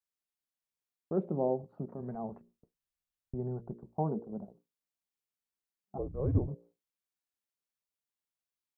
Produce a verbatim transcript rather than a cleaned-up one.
First of all, some terminology, beginning with the components of a dice. Uh,